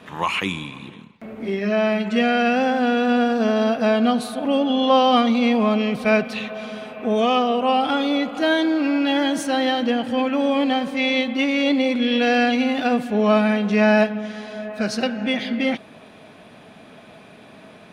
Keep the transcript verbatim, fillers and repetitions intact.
رحيم. إذا جاء نصر الله والفتح ورأيت الناس يدخلون في دين الله أفواجا فسبح بحمده